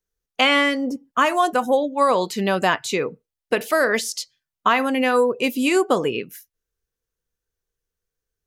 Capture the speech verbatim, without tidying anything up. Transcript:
And I want the whole world to know that too. But first, I want to know if you believe.